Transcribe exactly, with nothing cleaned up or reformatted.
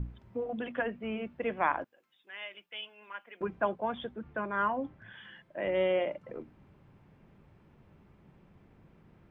públicas e privadas, né? Ele tem uma atribuição constitucional, é,